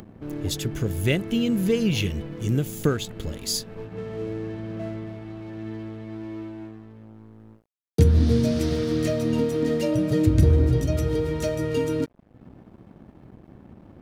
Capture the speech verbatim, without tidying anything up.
is to prevent the invasion in the first place.